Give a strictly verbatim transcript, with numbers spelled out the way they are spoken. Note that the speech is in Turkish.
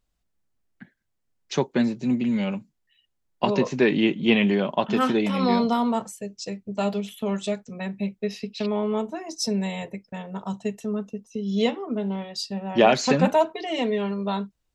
Çok benzediğini bilmiyorum. Bu Ateti de ye- yeniliyor. Ateti de ha tam yeniliyor. ondan bahsedecektim. Daha doğrusu soracaktım. Ben pek bir fikrim olmadığı için ne yediklerini. At eti mat eti yiyemem ben öyle şeyler ya. Yersin. Sakatat bile yemiyorum ben.